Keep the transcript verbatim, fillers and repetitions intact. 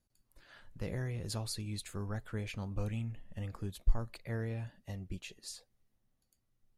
The area is also used for recreational boating and includes park area and beaches.